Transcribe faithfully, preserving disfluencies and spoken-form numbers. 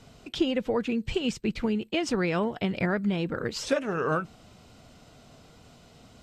the key to forging peace between Israel and Arab neighbors. Senator Ernst